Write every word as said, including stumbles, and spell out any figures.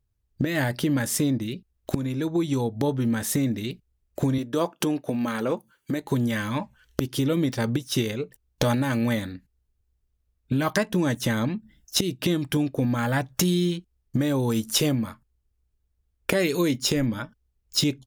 Me a ki Masindi kun ilubo yo Bobby Masindi kun idok tung kumalo me kunyao pi kilomita abicel ton ang'wen. Loke tung acam ci ikem tung kumalo atir me o Ichema. Ka i o Ichema, cik